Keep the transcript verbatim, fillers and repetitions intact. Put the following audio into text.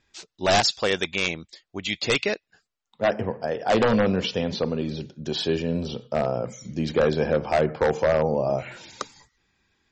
last play of the game. Would you take it? I, I don't understand some of these decisions. Uh, these guys that have high profile, uh,